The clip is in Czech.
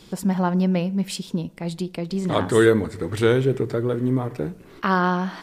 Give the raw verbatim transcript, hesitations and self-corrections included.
To jsme hlavně my, my všichni, každý, každý z nás. A to je moc dobře, že to takhle vnímáte. A